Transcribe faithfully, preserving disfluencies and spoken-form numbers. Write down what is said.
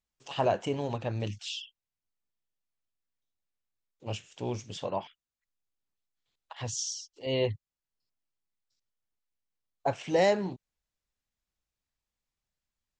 حلقتين وما كملتش. ما شفتوش بصراحة. حس ايه؟ افلام.